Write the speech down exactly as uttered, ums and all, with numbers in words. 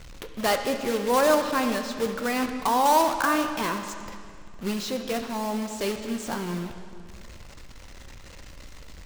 that if your Royal Highness would grant all I ask, we should get home safe and sound.